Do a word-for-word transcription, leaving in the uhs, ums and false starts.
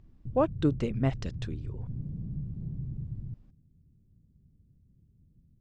What do they matter to you?